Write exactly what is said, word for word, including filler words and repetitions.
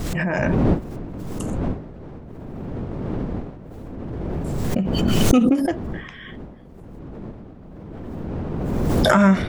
Ajá. Ajá.